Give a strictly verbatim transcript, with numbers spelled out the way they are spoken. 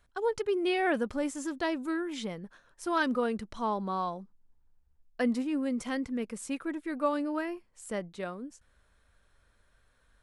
I want to be near the places of diversion, so I'm going to Pall Mall." "And do you intend to make a secret of your going away?" said Jones.